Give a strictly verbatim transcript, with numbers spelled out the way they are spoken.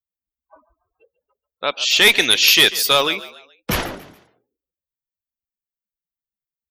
Stop shaking the shit, Sully.